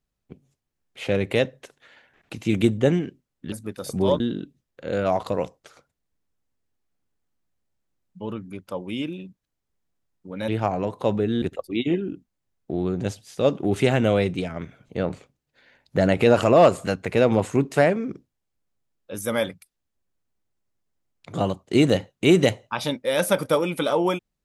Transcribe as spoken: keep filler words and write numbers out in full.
شركات كتير جدا ناس بتصطاد. والعقارات برج طويل وناس. ليها علاقة بالطويل وناس بتصطاد وفيها نوادي يا عم. يلا، ده انا كده خلاص، ده انت كده المفروض فاهم. الزمالك. غلط. ايه ده؟ ايه ده؟ عشان اصلا كنت هقول في الاول